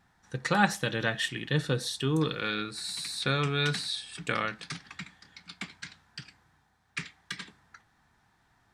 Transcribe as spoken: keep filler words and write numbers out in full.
The class that it actually refers to is service dot